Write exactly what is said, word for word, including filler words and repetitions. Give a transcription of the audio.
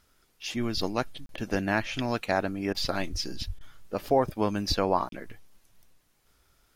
She was elected to the National Academy of Sciences, the fourth woman so honored.